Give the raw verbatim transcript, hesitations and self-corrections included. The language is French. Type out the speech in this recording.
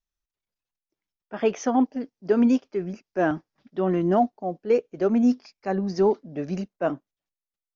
Par exemple, Dominique de Villepin, dont le nom complet est Dominique Caluzo de Villepin.